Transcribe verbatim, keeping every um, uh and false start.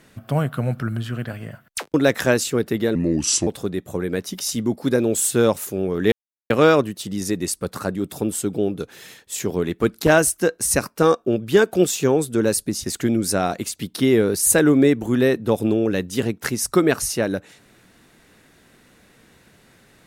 temps et comment on peut le mesurer derrière. La création est également au centre des problématiques. Si beaucoup d'annonceurs font l'erreur d'utiliser des spots radio trente secondes sur les podcasts, certains ont bien conscience de l'aspect. C'est ce que nous a expliqué Salomé Brulet-Dornon, la directrice commerciale